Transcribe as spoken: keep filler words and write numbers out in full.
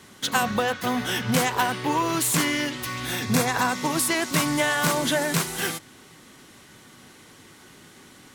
Об этом не отпустит, не отпустит меня уже.